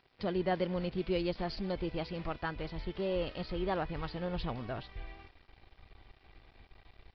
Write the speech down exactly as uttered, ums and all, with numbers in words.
actualidad del municipio y esas noticias importantes, así que enseguida lo hacemos en unos segundos.